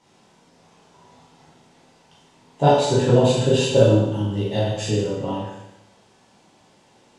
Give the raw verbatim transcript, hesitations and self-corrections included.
That's the Philosopher's Stone and the Elixir of Life.